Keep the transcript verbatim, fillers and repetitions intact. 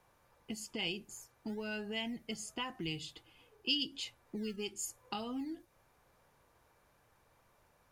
estates were then established, each with its own